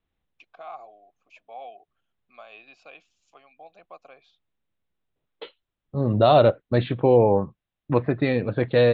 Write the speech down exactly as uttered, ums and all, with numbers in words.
de carro, futebol, mas isso aí foi um bom tempo atrás. Hum, da hora. Mas, tipo, você tem, você quer